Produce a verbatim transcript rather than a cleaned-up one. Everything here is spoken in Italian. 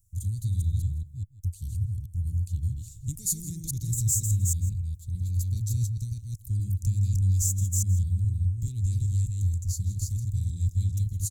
Fortunato di un pochino, proprio pochino. In questo momento potreste essere al mare, su una bella spiaggetta, con un tè da non estivo in mano, un pelo di arietta che ti solletica la pelle e qualche